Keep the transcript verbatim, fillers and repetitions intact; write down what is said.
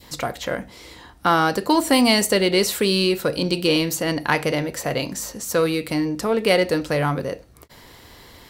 structure. Uh, the cool thing is that it is free for indie games and academic settings, so you can totally get it and play around with it.